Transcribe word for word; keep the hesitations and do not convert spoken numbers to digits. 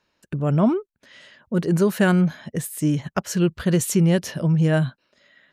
übernommen. Und insofern ist sie absolut prädestiniert, um hier